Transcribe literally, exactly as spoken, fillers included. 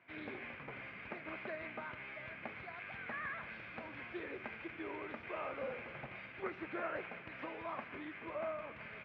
Where's the girl? It's all our people.